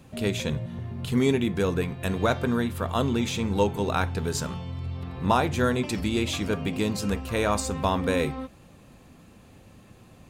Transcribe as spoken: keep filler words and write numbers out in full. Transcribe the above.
community building, and weaponry for unleashing local activism. My journey to B A Shiva begins in the chaos of Bombay.